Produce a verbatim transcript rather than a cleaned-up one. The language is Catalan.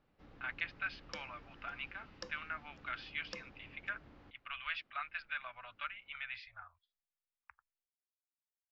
Aquesta escola botànica té una vocació científica i produeix plantes de laboratori i medicinals.